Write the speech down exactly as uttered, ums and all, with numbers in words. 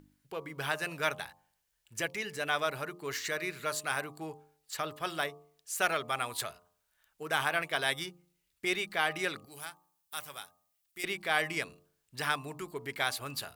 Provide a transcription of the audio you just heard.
उपविभाजन गर्दा जटिल जनावरहरूको शरीर रचनाहरूको छलफललाई सरल बनाउँछ। उदाहरणका लागि, पेरिकार्डियल गुहा अथवा पेरिकार्डियम, जहाँ मुटुको विकास हुन्छ।